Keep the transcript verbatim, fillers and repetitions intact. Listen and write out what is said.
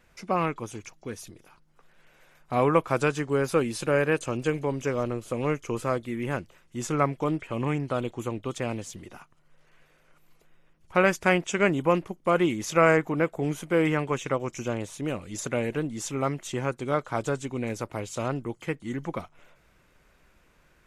추방할 것을 촉구했습니다. 아울러 가자지구에서 이스라엘의 전쟁 범죄 가능성을 조사하기 위한 이슬람권 변호인단의 구성도 제안했습니다. 팔레스타인 측은 이번 폭발이 이스라엘군의 공습에 의한 것이라고 주장했으며 이스라엘은 이슬람 지하드가 가자지구 내에서 발사한 로켓 일부가